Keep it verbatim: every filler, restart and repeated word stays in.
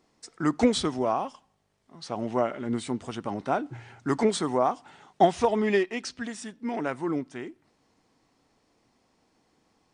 le concevoir, ça renvoie à la notion de projet parental, le concevoir, en formuler explicitement la volonté